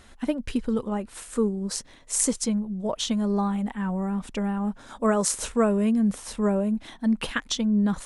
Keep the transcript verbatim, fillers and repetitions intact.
I think people look like fools, sitting watching a line hour after hour, or else throwing and throwing and catching nothing.